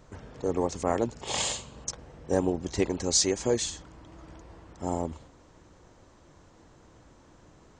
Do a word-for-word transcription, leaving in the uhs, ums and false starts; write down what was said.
to the north of Ireland. Then we'll be taken to a safe house. Um,